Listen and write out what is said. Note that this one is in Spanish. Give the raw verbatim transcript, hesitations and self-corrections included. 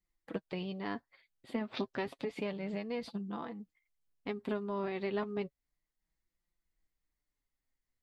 proteína se enfoca especiales en eso, ¿no? En, en promover el aumento